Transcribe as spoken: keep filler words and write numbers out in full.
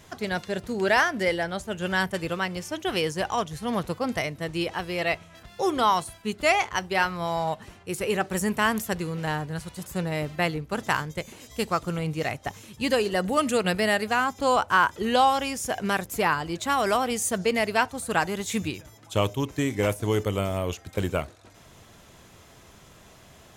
In apertura della nostra giornata di Romagna e Sangiovese, oggi sono molto contenta di avere un ospite. Abbiamo in rappresentanza di, una, di un'associazione bella importante che è qua con noi in diretta. Io do il buongiorno e ben arrivato a Loris Marziali. Ciao Loris, ben arrivato su Radio R C B. Ciao a tutti, grazie a voi per l'ospitalità.